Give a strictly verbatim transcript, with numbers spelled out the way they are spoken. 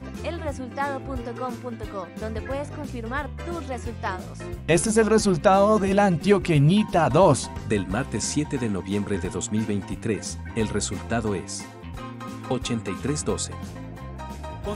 el resultado punto com punto co, donde puedes confirmar tus resultados. Este es el resultado de la Antioqueñita dos. Del martes siete de noviembre de dos mil veintitrés, el resultado es ochenta y tres doce.